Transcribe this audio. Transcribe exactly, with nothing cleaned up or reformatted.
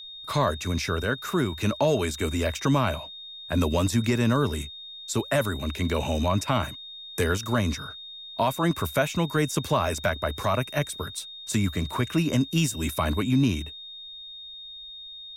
Card to ensure their crew can always go the extra mile. And the ones who get in early so everyone can go home on time. There's Grainger, offering professional-grade supplies backed by product experts so you can quickly and easily find what you need.